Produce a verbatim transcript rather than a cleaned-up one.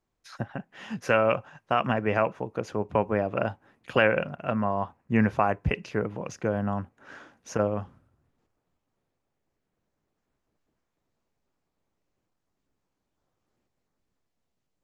So that might be helpful because we'll probably have a clearer, a more unified picture of what's going on. So